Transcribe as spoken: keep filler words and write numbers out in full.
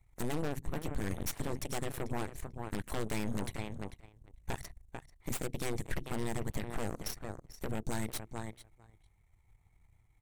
A number of porcupines huddled together for warmth on a cold day in winter. But, as they began to prick one another with their quills, they were obliged